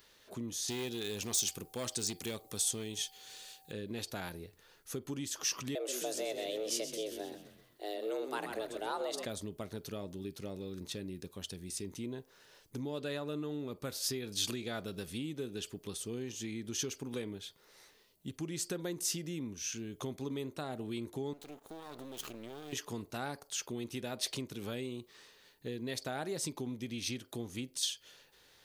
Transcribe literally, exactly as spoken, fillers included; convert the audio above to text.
conhecer as nossas propostas e preocupações uh, nesta área. Foi por isso que escolhemos fazer a iniciativa uh, num parque natural, neste caso no Parque Natural do Litoral Alentejano e da Costa Vicentina, de modo a ela não aparecer desligada da vida, das populações e dos seus problemas. E por isso também decidimos complementar o encontro com algumas reuniões, contactos com entidades que intervêm uh, nesta área, assim como dirigir convites